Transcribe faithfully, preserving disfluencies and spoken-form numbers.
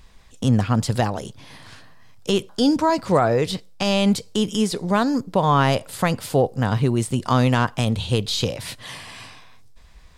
in the Hunter Valley. It in Broke Road, and it is run by Frank Faulkner, who is the owner and head chef.